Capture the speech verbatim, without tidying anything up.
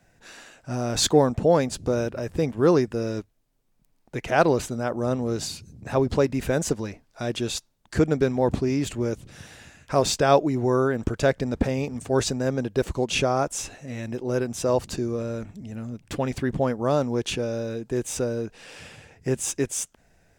uh, scoring points. But I think really the the catalyst in that run was how we played defensively. I just couldn't have been more pleased with how stout we were in protecting the paint and forcing them into difficult shots, and it led itself to a you know twenty-three point run, which uh, it's uh, it's it's